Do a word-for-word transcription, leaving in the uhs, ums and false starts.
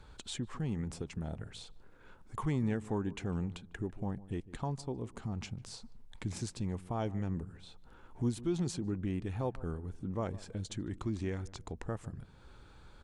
supreme in such matters. The Queen therefore determined to appoint a Council of Conscience, consisting of five members, whose business it would be to help her with advice as to ecclesiastical preferment.